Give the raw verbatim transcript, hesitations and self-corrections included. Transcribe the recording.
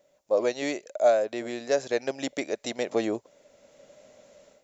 but when you uh they will just randomly pick a teammate for you.